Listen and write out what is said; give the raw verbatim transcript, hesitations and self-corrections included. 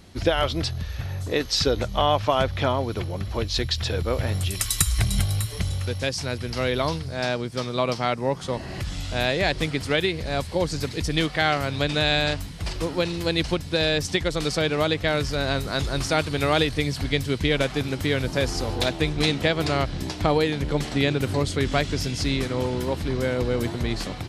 two thousand. It's an R five car with a one point six turbo engine. The testing has been very long. Uh, we've done a lot of hard work, so uh, yeah, I think it's ready. Uh, of course, it's a it's a new car, and when uh, when when you put the stickers on the side of rally cars and, and, and start them in a rally, things begin to appear that didn't appear in the test. So I think me and Kevin are, are waiting to come to the end of the first free practice and see, you know, roughly where where we can be. So.